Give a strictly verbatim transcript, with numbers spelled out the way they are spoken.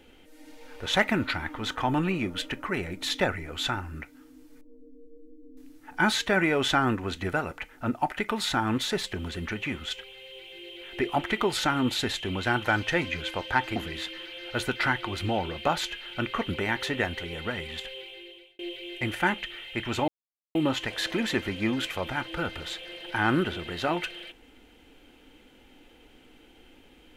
The second track was commonly used to create stereo sound. As stereo sound was developed, an optical sound system was introduced. The optical sound system was advantageous for packing movies, as the track was more robust and couldn't be accidentally erased. In fact, it was almost exclusively used for that purpose, and as a result,